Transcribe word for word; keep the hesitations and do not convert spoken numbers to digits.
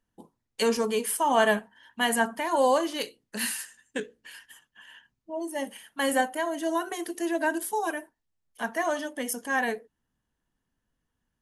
Eu joguei fora, mas até hoje. Pois é, mas até hoje eu lamento ter jogado fora. Até hoje eu penso, cara,